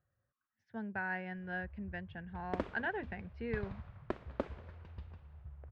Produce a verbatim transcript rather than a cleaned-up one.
swung by in the convention hall. Another thing, too,